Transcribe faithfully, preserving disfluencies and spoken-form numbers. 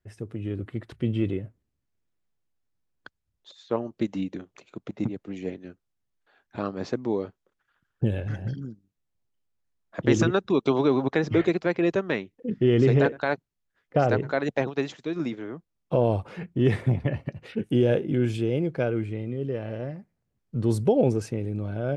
esse teu pedido, o que que tu pediria? Só um pedido. O que que eu pediria pro gênio? Ah, mas essa é boa. É. Vai pensando Ele, na tua, que eu vou, eu vou querer saber o que é que tu vai querer também. e ele, Isso aí tá com re- cara, isso tá com cara, cara de pergunta de escritor de livro, viu? ó, e, e, é- e o gênio, cara, o gênio, ele é dos bons, assim, ele não é